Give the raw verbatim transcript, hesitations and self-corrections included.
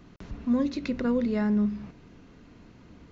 мультики про ульяну